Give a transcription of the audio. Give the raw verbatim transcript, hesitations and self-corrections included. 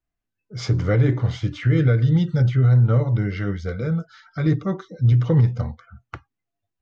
Cette vallée constituait la limite naturelle nord de Jérusalem à l'époque du Premier Temple.